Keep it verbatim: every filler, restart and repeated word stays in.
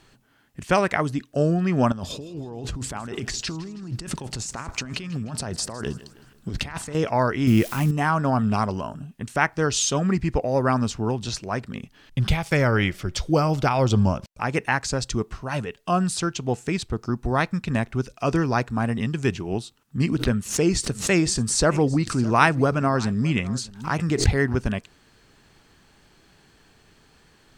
It felt like I was the only one in the whole world who found it extremely difficult to stop drinking once I had started. With Cafe R E, I now know I'm not alone. In fact, there are so many people all around this world just like me. In Cafe R E, for twelve dollars a month, I get access to a private, unsearchable Facebook group where I can connect with other like-minded individuals, meet with them face-to-face in several weekly live webinars and meetings. I can get paired with an